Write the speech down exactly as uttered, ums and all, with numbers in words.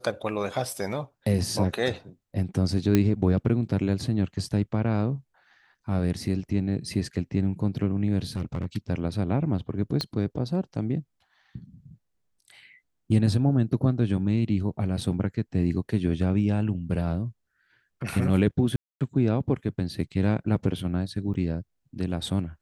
tal cual lo dejaste, ¿no? Ok. Exacto. Entonces yo dije, voy a preguntarle al señor que está ahí parado a ver si él tiene, si es que él tiene un control universal para quitar las alarmas, porque pues puede pasar también. Y en ese momento, cuando yo me dirijo a la sombra que te digo que yo ya había alumbrado, que Ujú. no le puse mucho cuidado porque pensé que era la persona de seguridad de la zona.